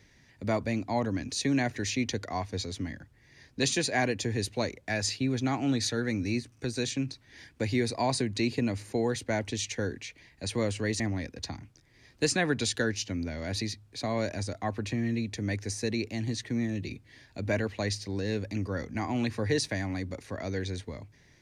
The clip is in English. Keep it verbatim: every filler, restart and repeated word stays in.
about being alderman soon after she took office as mayor. This just added to his plate, as he was not only serving these positions, but he was also deacon of Forest Baptist Church, as well as raising family at the time. This never discouraged him, though, as he saw it as an opportunity to make the city and his community a better place to live and grow, not only for his family, but for others as well.